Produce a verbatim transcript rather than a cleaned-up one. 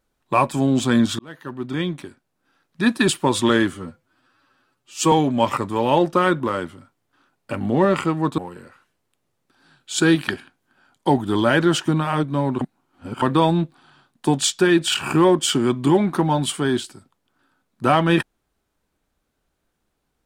Laten we ons eens lekker bedrinken. Dit is pas leven. Zo mag het wel altijd blijven. En morgen wordt het mooier. Zeker, ook de leiders kunnen uitnodigen, maar dan tot steeds grootsere dronkenmansfeesten. Daarmee